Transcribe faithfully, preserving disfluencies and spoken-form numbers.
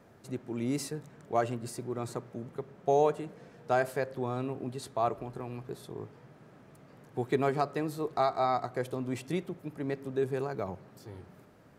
de polícia, o agente de segurança pública pode estar efetuando um disparo contra uma pessoa. Porque nós já temos a, a, a questão do estrito cumprimento do dever legal. Sim.